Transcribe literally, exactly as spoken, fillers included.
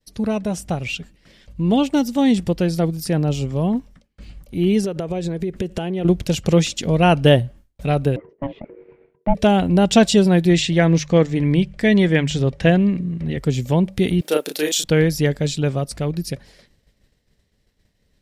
Tu rada starszych. Można dzwonić, bo to jest audycja na żywo i zadawać najpierw pytania lub też prosić o radę. Radę. Ta, na czacie znajduje się Janusz Korwin-Mikke. Nie wiem, czy to ten, jakoś wątpię i zapytuję, czy to jest jakaś lewacka audycja.